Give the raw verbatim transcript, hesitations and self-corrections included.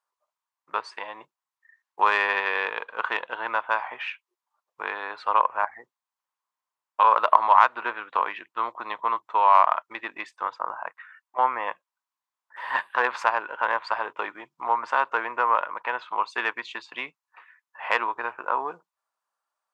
بس يعني وغ غنى فاحش وثراء فاحش. آه، لأ هم عدّوا الlevel بتوع Egypt ممكن يكونوا بتوع middle east مثلًا والّا حاجة. المهم يعني خلّينا في الساحل خلّينا في الساحل الطيبين. المهم ساحل الطيبين ده م مكان اسمه Marsilia Beach ثري حلو كده في الأول.